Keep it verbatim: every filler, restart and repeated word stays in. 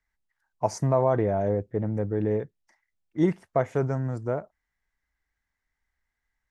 Aslında var ya, evet, benim de böyle ilk başladığımızda